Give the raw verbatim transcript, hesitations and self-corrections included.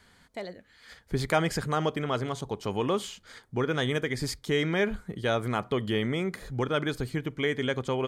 Θέλετε. Φυσικά μην ξεχνάμε ότι είναι μαζί μας ο Κοτσόβολος. Μπορείτε να γίνετε κι εσείς gamer για δυνατό gaming. Μπορείτε να μπείτε στο here to play τελεία κοτσόβολος